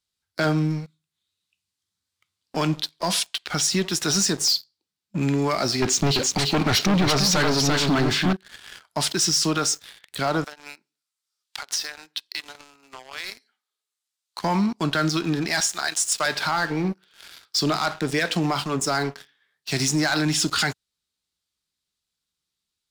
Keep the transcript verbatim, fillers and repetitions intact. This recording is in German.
Ähm, und oft passiert es, das ist jetzt nur, also jetzt nicht, jetzt nicht unter Studie, was ich sage, sondern sage mein Gefühl. Oft ist es so, dass gerade wenn PatientInnen neu kommen und dann so in den ersten ein, zwei Tagen so eine Art Bewertung machen und sagen, ja, die sind ja alle nicht so krank.